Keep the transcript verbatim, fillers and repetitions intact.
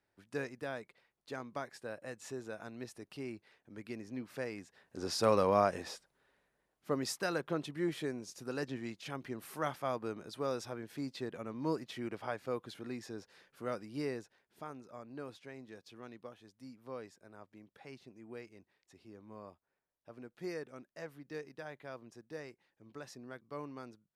with Dirty Dyke, Jam Baxter, Ed Scissor and Mister Key, and begin his new phase as a solo artist. From his stellar contributions to the legendary Champion Fraff album, as well as having featured on a multitude of High Focus releases throughout the years, fans are no stranger to Ronnie Bosch's deep voice and have been patiently waiting to hear more. Having appeared on every Dirty Dyke album to date and blessing Ragbone Man's